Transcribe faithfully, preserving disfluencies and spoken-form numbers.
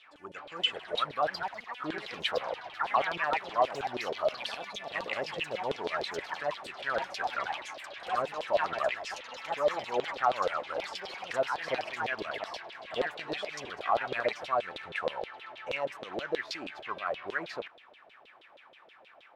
With the push of one button, cruise control, automatic lock-in wheel hubs, and engine immobilizer threat deterrent system, cardinal fog lights, twelve volt power outlets, dust sensing headlights, air conditioning with automatic climate control, and the leather seats provide great support.